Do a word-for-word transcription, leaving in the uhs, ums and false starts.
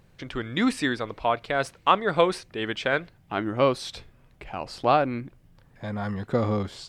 To a new series on the podcast. I'm your host, David Chen. I'm your host, Cal Slatton. And I'm your co-host,